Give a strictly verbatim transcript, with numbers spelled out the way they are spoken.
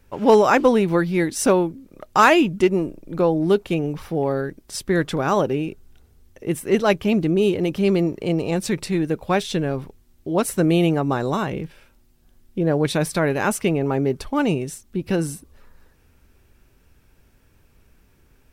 Well, I believe we're here. So I didn't go looking for spirituality. It's it like came to me, and it came in, in answer to the question of what's the meaning of my life, you know, which I started asking in my mid-twenties, because